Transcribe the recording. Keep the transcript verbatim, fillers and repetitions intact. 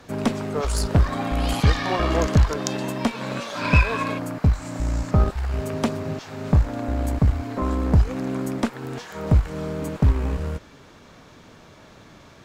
Кажется, здесь можно, можно ходить.